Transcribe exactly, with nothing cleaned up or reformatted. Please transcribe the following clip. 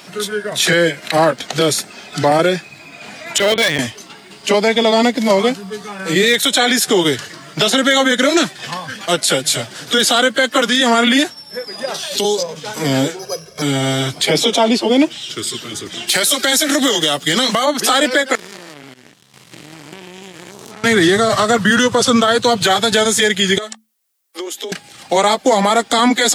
छः आठ दस बारह चौदह हैं। चौदह के लगाना कितना हो गए? ये एक सौ चालीस के हो गए। दस रुपए का बेच रहे हो ना? अच्छा अच्छा, तो ये सारे पैक कर दीजिए हमारे लिए। तो छह सौ चालीस हो गए ना? छह सौ पैंसठ छह सौ पैंसठ रुपए हो गए आपके ना बाबा, सारे पैक कर नहीं रहिएगा। अगर वीडियो पसंद आए तो आप ज्यादा ज्यादा शेयर कीजिएगा दोस्तों। और आपको हमारा काम कैसा